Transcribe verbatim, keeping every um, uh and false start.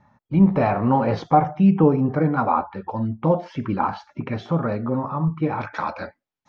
L'interno è spartito in tre navate con tozzi pilastri che sorreggono ampie arcate.